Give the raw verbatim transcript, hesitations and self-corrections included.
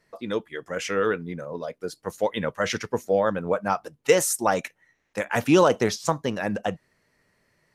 you know, peer pressure and, you know, like this perform, you know, pressure to perform and whatnot. But this, like, there, I feel like there's something and a